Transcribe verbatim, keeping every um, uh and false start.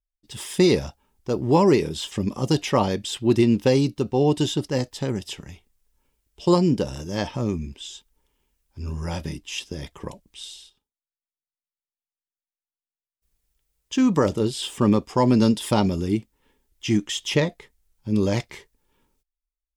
to fear that warriors from other tribes would invade the borders of their territory, plunder their homes, and ravage their crops. Two brothers from a prominent family, Dukes Czech and Lech,